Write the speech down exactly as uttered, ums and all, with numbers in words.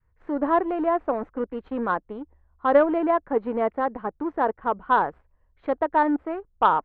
सुधारलेल्या संस्कृतीची माती, हरवलेल्या खजिन्याचा धातूसारखा भास, शतकांचे पाप.